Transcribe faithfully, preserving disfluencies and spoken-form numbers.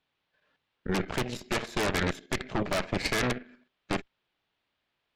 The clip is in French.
Le prédisperseur et le spectrographe échelle peut